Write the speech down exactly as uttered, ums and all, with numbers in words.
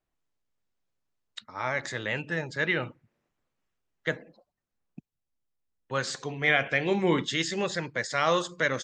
Ah, excelente, en serio. Que, pues con- mira, tengo muchísimos empezados, pero